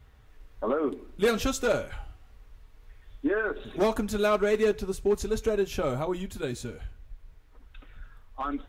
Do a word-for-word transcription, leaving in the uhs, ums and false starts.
Hello. Leon Schuster. Yes. Welcome to Loud Radio, to the Sports Illustrated show. How are you today, sir? I'm